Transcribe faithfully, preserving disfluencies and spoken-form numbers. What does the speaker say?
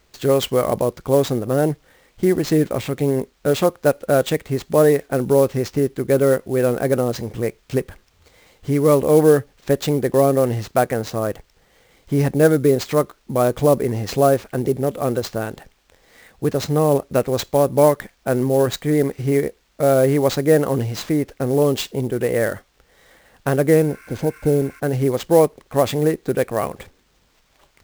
The jaws were about to close on the man. He received a shocking a shock that uh, checked his body and brought his teeth together with an agonizing clip. He rolled over, fetching the ground on his back and side. He had never been struck by a club in his life and did not understand. With a snarl that was part bark and more scream, he, uh, he was again on his feet and launched into the air. And again the shock came and he was brought crushingly to the ground.